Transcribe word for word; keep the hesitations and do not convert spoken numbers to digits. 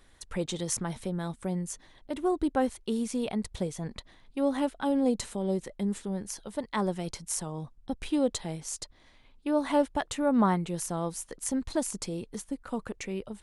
prejudice, my female friends. It will be both easy and pleasant. You will have only to follow the influence of an elevated soul, a pure taste. You will have but to remind yourselves that simplicity is the coquetry of